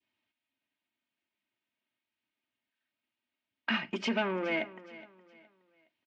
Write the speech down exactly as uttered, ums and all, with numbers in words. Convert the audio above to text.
あ、一番上。